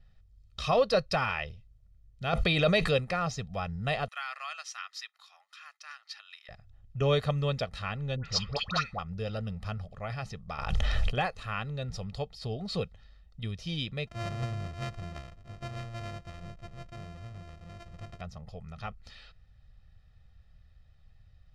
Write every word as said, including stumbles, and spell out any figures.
เขาจะจ่ายนะปีละไม่เกินเก้าสิบวันในอัตราร้อยละสามสิบของค่าจ้างเฉลี่ยโดยคำนวณจากฐานเงินสมทบขั้นต่ำเดือนละ หนึ่งพันหกร้อยห้าสิบ บาทและฐานเงินสมทบสูงสุดอยู่ที่ไม่การสังคมนะครับ